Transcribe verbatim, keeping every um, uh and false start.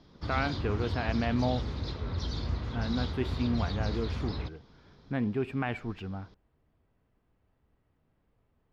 当然，比如说像 M M O， 呃，那最吸引玩家的就是数值，那你就去卖数值吗？